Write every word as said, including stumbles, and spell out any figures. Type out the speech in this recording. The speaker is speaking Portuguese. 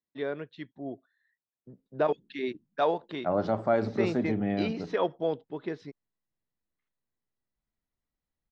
Olhando, tipo, dá ok, dá ok. Ela já faz o Você entende? procedimento. Esse é o ponto, porque assim